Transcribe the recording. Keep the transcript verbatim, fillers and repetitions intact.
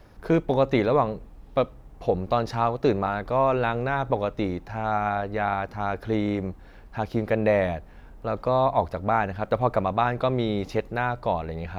คือปกติระหว่างผมตอนเช้าตื่นมาก็ล้างหน้าปกติทายาทาครีมทาครีมกันแดดแล้วก็ออกจากบ้านนะครับแต่พอกลับมาบ้านก็มีเช็ดหน้าก่อนอะไรอย่างเงี้ยครับ